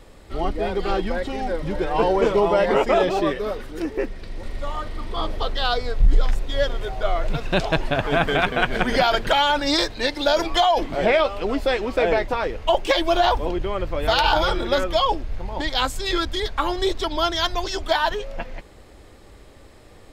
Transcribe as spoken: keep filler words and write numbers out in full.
One thing about YouTube, you can always go back and see that shit. Dark the motherfucker out here. I'm scared of the dark. Let's go. We got a car in the hit, nigga. Let him go. Hell, we say we say hey. back tire. Okay, whatever. What we doing it for? Five hundred. Let's go. Come on. Nigga, I see you at the. I don't need your money. I know you got it.